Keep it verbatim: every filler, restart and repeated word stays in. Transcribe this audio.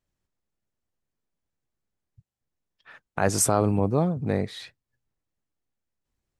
عايز اصعب الموضوع؟ ماشي.